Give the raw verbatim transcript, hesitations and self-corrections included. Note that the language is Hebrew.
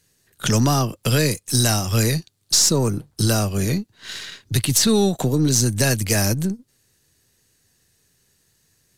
כלומר, רה, לה, רה, סול, לה, רה. בקיצור, קוראים לזה דד גד.